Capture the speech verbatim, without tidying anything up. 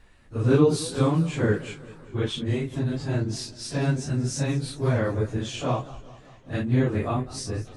The little stone church which Nathan attends stands in the same square with his shop, and nearly opposite